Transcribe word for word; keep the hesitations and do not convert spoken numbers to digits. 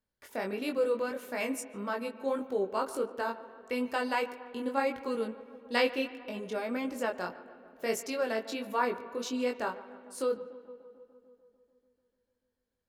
family बरोबर fans मागीर कोण पोवपाक सोदता तेंकां लायक इनवायट करून लायक एक एन्जॉयमेंट जाता फेस्टिवलाची वायब कशी येता सो